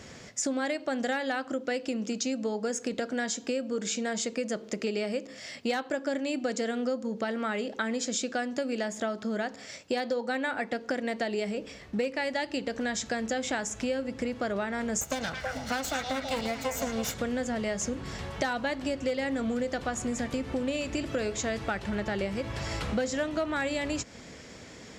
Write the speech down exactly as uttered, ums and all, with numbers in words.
सुमारे पंधरा लाख रुपये किमतीची बोगस कीटकनाशके, बुरशीनाशके जप्त केली आहेत। या प्रकरणी बजरंग भूपाल माळी आणि शशिकांत विलासराव थोरात या दोघांना अटक करण्यात आली आहे। बेकायदा कीटकनाशकांचा शासकीय विक्री परवाना नसताना हा साठा केल्याचे निष्पन्न झाले असून ताब्यात घेतलेल्या नमुने तपासणीसाठी पुणे येथील प्रयोगशाळेत पाठवण्यात आले आहेत। बजरंग माळी आणि